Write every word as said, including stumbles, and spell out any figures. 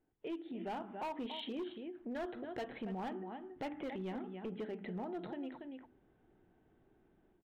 et qui va enrichir notre patrimoine bactérien et directement notre micro.